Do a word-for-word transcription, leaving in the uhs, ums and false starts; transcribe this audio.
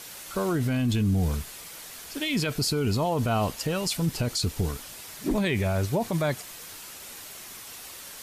Crow Revenge, and more. Today's episode is all about Tales from Tech Support. Well, hey guys, welcome back.